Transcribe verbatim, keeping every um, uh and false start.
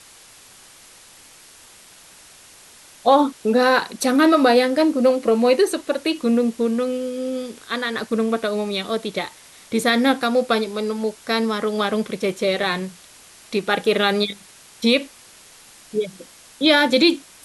Oh, enggak. Jangan membayangkan Gunung Bromo itu seperti gunung-gunung anak-anak gunung pada umumnya. Oh, tidak. Di sana kamu banyak menemukan warung-warung berjajaran di parkirannya jeep. Iya. Iya, jadi